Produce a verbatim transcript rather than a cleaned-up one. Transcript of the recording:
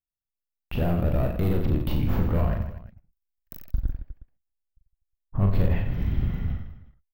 Java.awt for drawing. Okay.